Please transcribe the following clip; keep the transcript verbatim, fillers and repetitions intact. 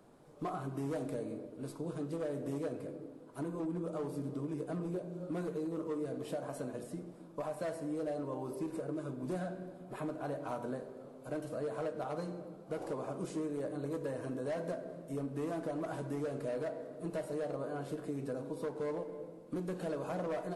ma aha deegaankaagi la isku hanjabay deegaanka anigoo waliba wasiir dawliga amniga magaceeduna oo yahay Bashaar Xasan Xirsi waxa saas yeelayeen waa wasiirka arrimaha gudaha Maxamed Cali Caadle arintaas ayaa xalay dhacday dadka waxaan u sheegayaa in laga daayo handadaada iyo deegaankan ma aha deegaankaaga intaas ayaa rabaa inaan shirkayga jara ku soo koobo midda kale waxaan rabaa